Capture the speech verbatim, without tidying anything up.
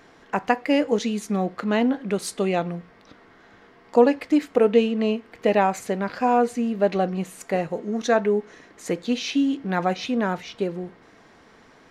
a také oříznou kmen do stojanu. Kolektiv prodejny, která se nachází vedle městského úřadu, se těší na vaši návštěvu.